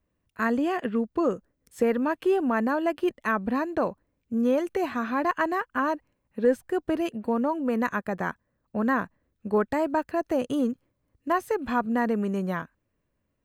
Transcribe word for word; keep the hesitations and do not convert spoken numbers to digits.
ᱟᱞᱮᱭᱟᱜ ᱨᱩᱯᱟᱹ ᱥᱮᱨᱢᱟᱠᱤᱭᱟᱹ ᱢᱟᱱᱟᱣ ᱞᱟᱹᱜᱤᱫ ᱟᱵᱷᱨᱟᱱ ᱫᱚ ᱧᱮᱞᱛᱮ ᱦᱟᱦᱟᱲᱟᱜ ᱟᱱᱟᱜ ᱟᱨ ᱨᱟᱹᱥᱠᱟᱹ ᱯᱮᱨᱮᱡ ᱜᱚᱱᱚᱝ ᱢᱮᱱᱟᱜ ᱟᱠᱟᱫᱟ ᱚᱱᱟ ᱜᱚᱴᱟᱭ ᱵᱟᱠᱷᱨᱟᱛᱮ ᱤᱧ ᱱᱟᱥᱮ ᱵᱷᱟᱵᱽᱱᱟ ᱨᱮ ᱢᱤᱱᱟᱹᱧᱟ ᱾